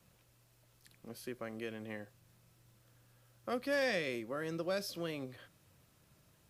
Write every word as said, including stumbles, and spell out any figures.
Let's see if I can get in here. Okay, we're in the West Wing.